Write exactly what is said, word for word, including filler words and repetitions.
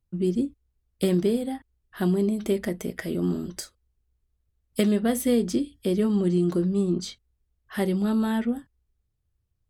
Biri embeera hamwe n'enteekateeka y'omuntu. Emibazi egi eri omu miringo mingi harimu amaarwa